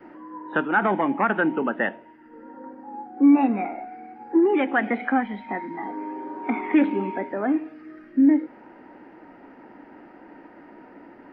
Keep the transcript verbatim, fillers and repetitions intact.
s'adonava al bon cor d'en Tomaset. Nena, mira quantes coses t'ha donat. Fes-li un petó, eh? No...